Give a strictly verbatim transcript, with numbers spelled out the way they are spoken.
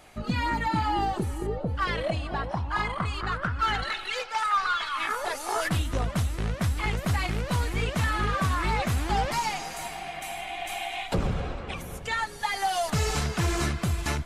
Arriba, arriba, arriba. Esto es sonido. Esta es música. Esto es escándalo.